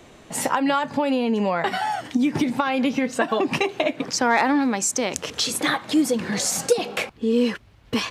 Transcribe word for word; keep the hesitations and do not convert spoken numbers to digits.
I'm not pointing anymore. You can find it yourself. Okay. Sorry, I don't have my stick. She's not using her stick. You